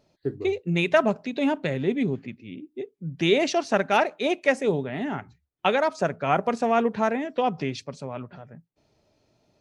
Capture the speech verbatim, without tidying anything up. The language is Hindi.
कि नेता भक्ति तो यहाँ पहले भी होती थी, देश और सरकार एक कैसे हो गए हैं आज? अगर आप सरकार पर सवाल उठा रहे हैं तो आप देश पर सवाल उठा रहे हैं।